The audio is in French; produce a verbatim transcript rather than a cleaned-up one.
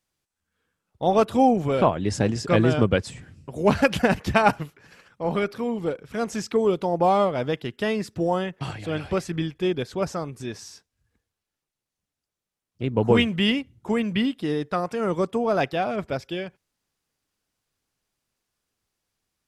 On retrouve... Oh, Alice, Alice, Alice m'a battu. Roi de la cave. On retrouve Francisco le tombeur avec quinze points aïe, sur aïe, une aïe. possibilité de soixante-dix. Hey, Queen Bee, Queen Bee qui a tenté un retour à la cave parce que